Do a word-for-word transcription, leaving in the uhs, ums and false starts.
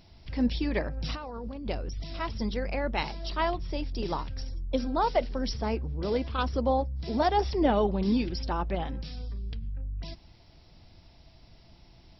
computer, power windows, passenger airbag, child safety locks. Is love at first sight really possible? Let us know when you stop in.